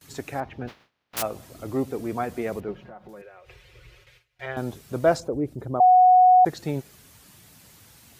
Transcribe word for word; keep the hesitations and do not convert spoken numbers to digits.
it's a catchment of a group that we might be able to extrapolate out. And the best that we can come up with, sixteen